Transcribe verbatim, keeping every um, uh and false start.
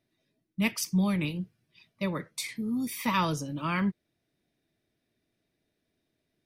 Next morning, there were two thousand armed